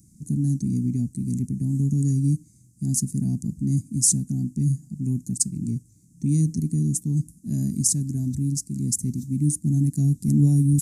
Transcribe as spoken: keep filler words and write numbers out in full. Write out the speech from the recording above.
करना है तो ये वीडियो आपकी गैलरी पे डाउनलोड हो जाएगी। यहाँ से फिर आप अपने इंस्टाग्राम पे अपलोड कर सकेंगे। तो ये तरीका है दोस्तों इंस्टाग्राम रील्स के लिए एस्थेटिक वीडियोस बनाने का। Canva use